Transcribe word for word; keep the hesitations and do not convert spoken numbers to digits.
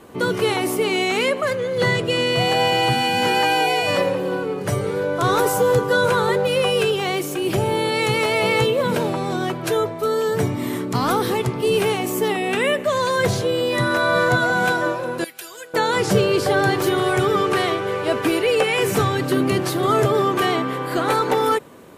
तो कैसे मन लगे आंसू कहानी ऐसी है यहाँ चुप आहट की है सरगोशियाँ तो टूटा शीशा जोड़ूं मैं या फिर ये सोचूं कि छोड़ूं